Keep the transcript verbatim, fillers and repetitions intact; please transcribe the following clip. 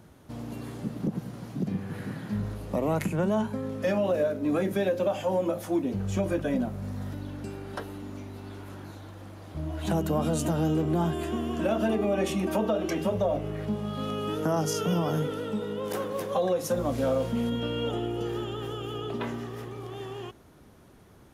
برات البلا؟ اي والله يا ابني، وهي الفيلة تبعهم مقفولة، شو فتحينها؟ لا تواخذنا غلبناك. لا غلبة ولا شيء، تفضل ابني تفضل. لا السلام عليكم. الله يسلمك يا رب.